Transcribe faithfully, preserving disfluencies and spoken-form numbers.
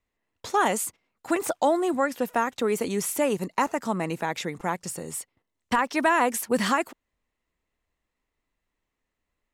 Plus, Quince only works with factories that use safe and ethical manufacturing practices. Pack your bags with high